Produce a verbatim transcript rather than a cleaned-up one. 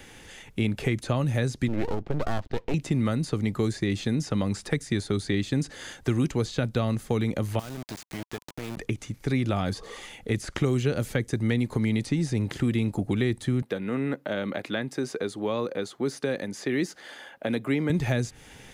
in Cape Town has been reopened after eighteen months of negotiations amongst taxi associations. The route was shut down following a violent dispute that claimed eighty-three lives. Its closure affected many communities, including Guguletu, Danun, um, Atlantis, as well as Worcester and Ceres. An agreement has